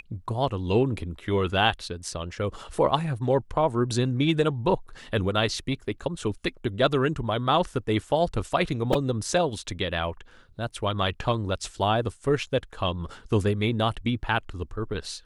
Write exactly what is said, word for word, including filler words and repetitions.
"God alone can cure that," said Sancho, "for I have more proverbs in me than a book, and when I speak they come so thick together into my mouth that they fall to fighting among themselves to get out. That's why my tongue lets fly the first that come, though they may not be pat to the purpose."